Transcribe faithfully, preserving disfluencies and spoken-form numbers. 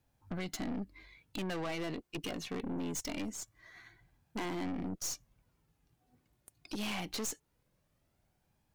written in the way that it gets written these days. And yeah, just